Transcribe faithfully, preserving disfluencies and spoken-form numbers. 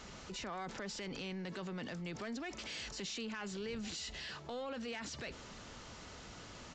H R person in the government of New Brunswick. So she has lived all of the aspects